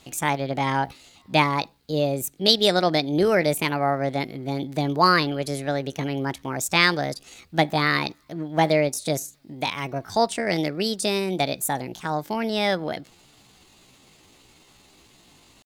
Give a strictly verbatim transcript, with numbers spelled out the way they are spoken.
excited about that is maybe a little bit newer to Santa Barbara than, than, than wine, which is really becoming much more established, but that whether it's just the agriculture in the region, that it's Southern California,